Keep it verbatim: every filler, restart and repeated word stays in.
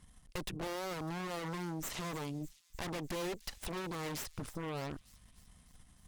It bore a New Orleans heading and a date three days before.